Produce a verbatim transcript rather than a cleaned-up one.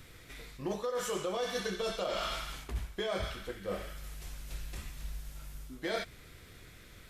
Ну хорошо, давайте тогда так. Пятки тогда. Пятки.